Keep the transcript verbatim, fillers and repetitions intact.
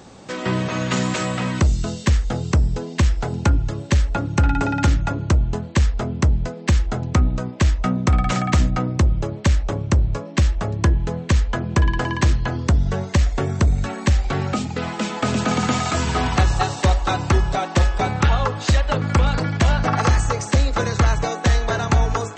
I got sixteen for this Roscoe thing, but I'm almost